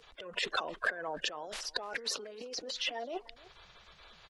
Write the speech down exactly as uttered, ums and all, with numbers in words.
Don't you call Colonel Jolliffe's daughters ladies, Miss Channing?